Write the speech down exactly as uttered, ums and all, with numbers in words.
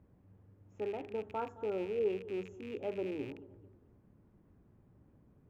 select the fastest way to Sea Avenue